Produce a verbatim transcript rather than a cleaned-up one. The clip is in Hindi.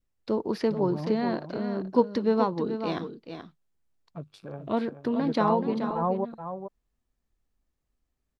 तो उसे तो उसे बोलते हैं बोलते हैं अ, गुप्त अ, विवाह गुप्त बोलते विवाह हैं। बोलते हैं। अच्छा और अच्छा, तुम ना अरे जाओगे ना। बताओ बताओ।